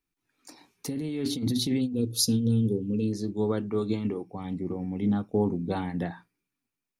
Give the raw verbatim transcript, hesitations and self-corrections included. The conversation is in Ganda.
Teriiyo kintu kibi nga kusanga ng'omulenzi gw'obadde ogenda okwanjula omulinako oluganda.